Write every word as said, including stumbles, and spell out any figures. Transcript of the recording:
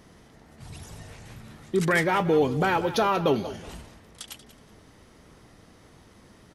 You bring our boys back, what y'all doing?